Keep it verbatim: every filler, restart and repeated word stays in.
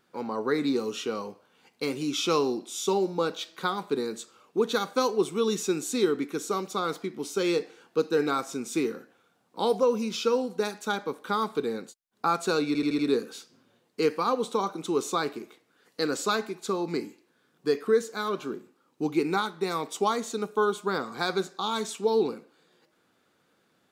on my radio show, and he showed so much confidence, which I felt was really sincere, because sometimes people say it, but they're not sincere. Although he showed that type of confidence, I'll tell you this. If I was talking to a psychic, and a psychic told me that Chris Algery will get knocked down twice in the first round, have his eye swollen,